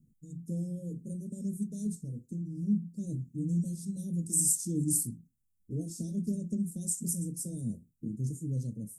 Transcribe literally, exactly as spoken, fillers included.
Então, pra mim é uma novidade, cara, porque eu nunca, eu não imaginava que existia isso. Eu achava que era tão fácil, por exemplo, sei lá, eu já fui viajar pra